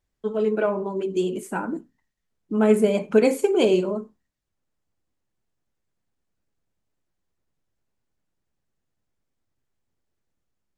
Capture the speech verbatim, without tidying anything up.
Não vou lembrar o nome dele, sabe? Mas é por esse meio.